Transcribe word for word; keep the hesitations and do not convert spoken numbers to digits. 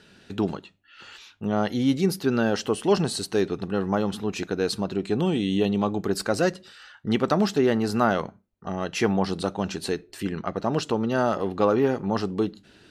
думать. И единственное, что сложность состоит, вот, например, в моем случае, когда я смотрю кино, и я не могу предсказать, не потому что я не знаю, чем может закончиться этот фильм, а потому что у меня в голове может быть